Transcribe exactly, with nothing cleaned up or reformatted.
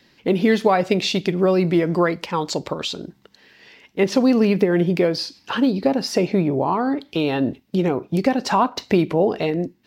And here's why I think she could really be a great counsel person. And so we leave there and he goes, honey, you got to say who you are. And, you know, you got to talk to people and